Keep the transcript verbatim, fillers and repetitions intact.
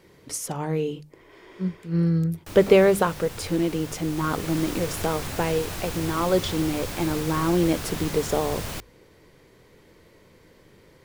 sorry. Mm-hmm. But there is opportunity to not limit yourself by acknowledging it and allowing it to be dissolved.